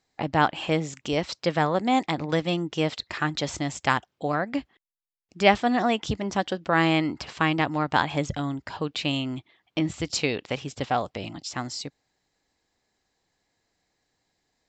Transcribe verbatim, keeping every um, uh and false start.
about his gift development at living gift consciousness dot org. Definitely keep in touch with Brian to find out more about his own coaching institute that he's developing, which sounds super